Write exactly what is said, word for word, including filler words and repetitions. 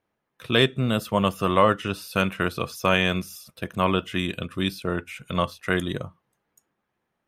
Clayton is one of the largest centres of science, technology and research in Australia.